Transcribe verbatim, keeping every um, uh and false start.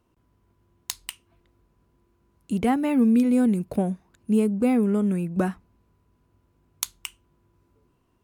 Ìdá mẹ́rin mílíọ̀nù kan ní ẹgbẹ̀rún lọ́nà igba.